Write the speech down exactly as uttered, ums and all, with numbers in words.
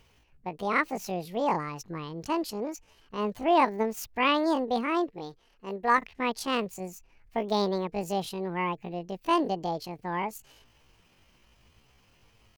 But the officers realized my intentions, and three of them sprang in behind me and blocked my chances for gaining a position where I could have defended Dejathoras.